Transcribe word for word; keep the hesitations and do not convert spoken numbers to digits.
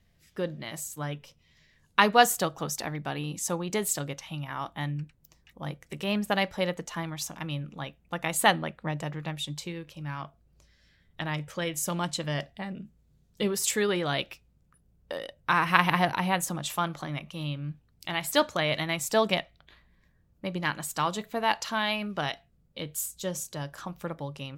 goodness. Like, I was still close to everybody, so we did still get to hang out. And like the games that I played at the time, or so, I mean, like like I said, like Red Dead Redemption two came out, and I played so much of it, and it was truly like I, I, I had so much fun playing that game, and I still play it, and I still get maybe not nostalgic for that time, but it's just a comfortable game